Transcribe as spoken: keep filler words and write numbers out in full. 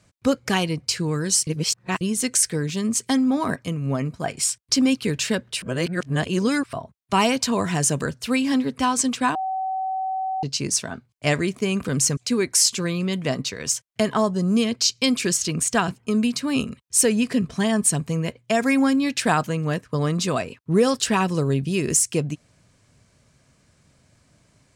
Book guided tours, these excursions, and more in one place to make your trip truly. Viator has over three hundred thousand travel to choose from. Everything from simple to extreme adventures and all the niche, interesting stuff in between. So you can plan something that everyone you're traveling with will enjoy. Real traveler reviews give the